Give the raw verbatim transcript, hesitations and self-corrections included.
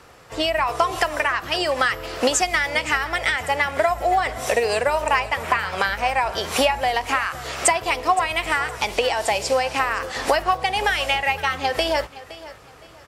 ที่เราต้องกำราบให้อยู่หมัดมิฉะนั้นนะคะมันอาจจะนำโรคอ้วนหรือโรคร้ายต่างๆมาให้เราอีกเพียบเลยละค่ะใจแข็งเข้าไว้นะคะแอนตี้เอาใจช่วยค่ะไว้พบกันได้ใหม่ในรายการ Healthy Healthy